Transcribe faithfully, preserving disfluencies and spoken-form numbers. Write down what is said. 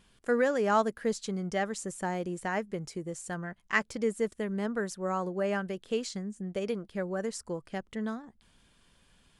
For really all the Christian Endeavor societies I've been to this summer acted as if their members were all away on vacations and they didn't care whether school kept or not.